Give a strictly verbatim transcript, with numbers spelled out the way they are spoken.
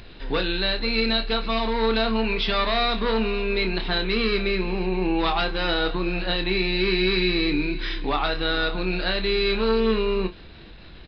والذين كفروا لهم شراب من حميم وعذاب أليم وعذاب أليم